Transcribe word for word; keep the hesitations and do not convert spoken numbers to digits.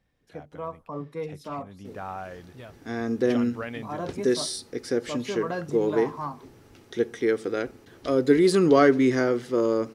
Ted Kennedy died. Yeah. And then this exception should go away. Click clear for that. Uh, the reason why we have uh,